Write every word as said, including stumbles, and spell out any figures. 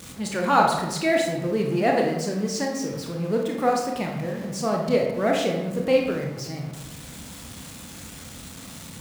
Mister Hobbs could scarcely believe the evidence of his senses when he looked across the counter and saw Dick rush in with the paper in his hand.